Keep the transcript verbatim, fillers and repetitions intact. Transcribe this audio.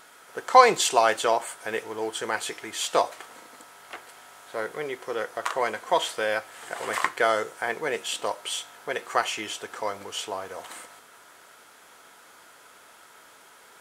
The coin slides off and it will automatically stop. So when you put a, a coin across there, that will make it go, and when it stops, when it crashes, the coin will slide off.